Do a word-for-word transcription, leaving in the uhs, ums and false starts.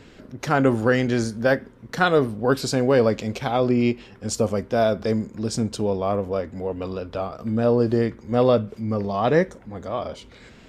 kind of ranges, that kind of works the same way. Like in Cali and stuff like that, they listen to a lot of like more melodic, melodic, melod, melodic. Oh my gosh,